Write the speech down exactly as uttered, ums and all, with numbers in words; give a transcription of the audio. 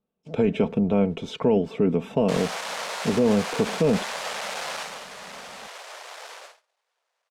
Page up and down to scroll through the file, although I prefer